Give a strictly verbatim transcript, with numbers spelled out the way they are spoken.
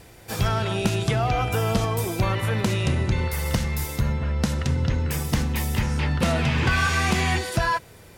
Honey, you're the one for me. But my